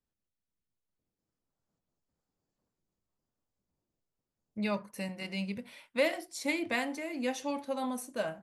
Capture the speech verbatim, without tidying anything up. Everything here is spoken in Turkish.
Yok, senin dediğin gibi. Ve şey, bence yaş ortalaması da